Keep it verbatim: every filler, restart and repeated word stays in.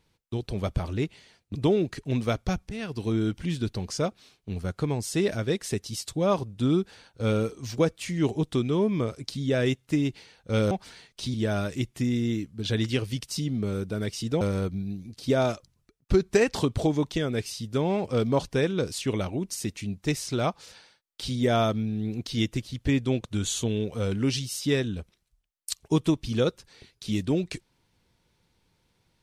dont on va parler. Donc, on ne va pas perdre plus de temps que ça. On va commencer avec cette histoire de euh, voiture autonome qui a été, euh, qui a été, j'allais dire victime d'un accident, euh, qui a peut-être provoqué un accident euh, mortel sur la route. C'est une Tesla qui a, qui est équipée donc de son euh, logiciel autopilote, qui est donc